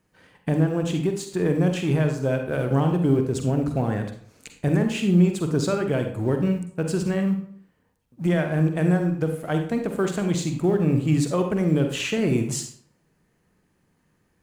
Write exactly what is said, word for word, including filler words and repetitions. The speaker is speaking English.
And then when she gets to, and then she has that uh, rendezvous with this one client, and then she meets with this other guy, Gordon, that's his name? Yeah, and, and then the I think the first time we see Gordon, he's opening the shades,